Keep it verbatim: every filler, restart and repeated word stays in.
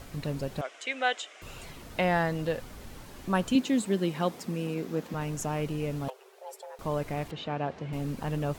Sometimes I talk too much. And my teachers really helped me with my anxiety, and like Mister McCulloch, I have to shout out to him. I don't know if